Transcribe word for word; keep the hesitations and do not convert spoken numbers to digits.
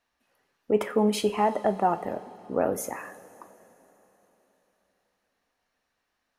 with whom she had a daughter, Rosa.